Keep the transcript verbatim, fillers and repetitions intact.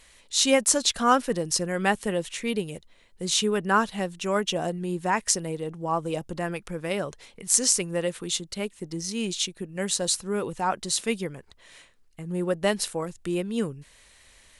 She had such confidence in her method of treating it that she would not have Georgia and me vaccinated while the epidemic prevailed, insisting that if we should take the disease she could nurse us through it without disfigurement, and we would thenceforth be immune.